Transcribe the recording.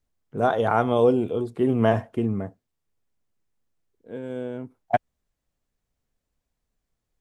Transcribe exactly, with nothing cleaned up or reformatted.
لا يا عم، قول قول كلمة كلمة. آه،